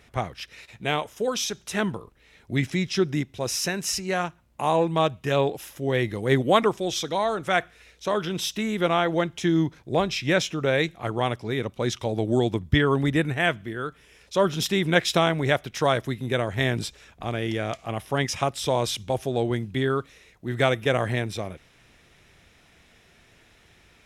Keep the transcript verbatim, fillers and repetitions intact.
pouch. Now, for September, we featured the Plasencia Alma del Fuego, a wonderful cigar. In fact, Sergeant Steve and I went to lunch yesterday, ironically, at a place called the World of Beer, and we didn't have beer. Sergeant Steve, next time we have to try if we can get our hands on a uh, on a Frank's Hot Sauce Buffalo Wing beer. We've got to get our hands on it.